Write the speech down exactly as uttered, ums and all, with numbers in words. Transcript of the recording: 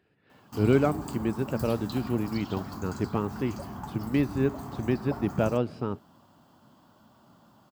Heureux l'homme qui médite la parole de Dieu jour et nuit. Donc, dans tes pensées, tu médites, tu médites des paroles sans